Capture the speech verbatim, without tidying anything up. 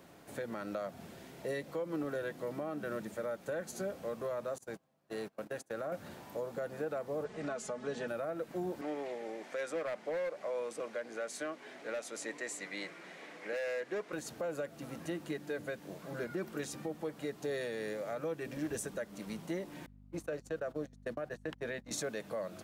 fait mandat. Et comme nous le recommandent nos différents textes, on doit dans ce contexte-là organiser d'abord une assemblée générale où nous faisons rapport aux organisations de la société civile. Les deux principales activités qui étaient faites, ou les deux principaux points qui étaient à l'ordre du jour de cette activité, il s'agissait d'abord justement de cette reddition des comptes.